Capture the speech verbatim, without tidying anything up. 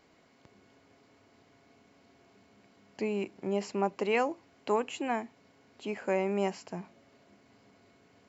ты не смотрел точно тихое место